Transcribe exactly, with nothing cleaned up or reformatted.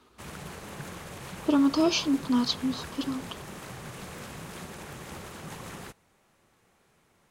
Перемотай еще на пятнадцать минут вперед.